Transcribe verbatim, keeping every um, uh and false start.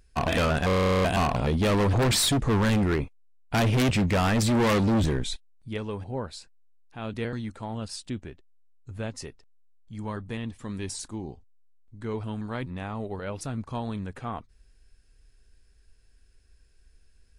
Ah, uh, uh, Yellow Horse super angry. I hate you guys, you are losers. Yellow Horse. How dare you call us stupid? That's it. You are banned from this school. Go home right now or else I'm calling the cop.